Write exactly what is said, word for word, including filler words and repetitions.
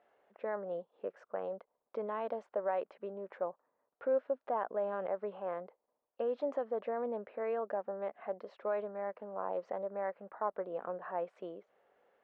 Germany, he exclaimed, denied us the right to be neutral. Proof of that lay on every hand. Agents of the German imperial government had destroyed American lives and American property on the high seas.